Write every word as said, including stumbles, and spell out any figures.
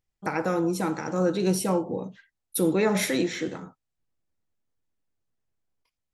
达到你想达到的这个效果，总归要试一试的。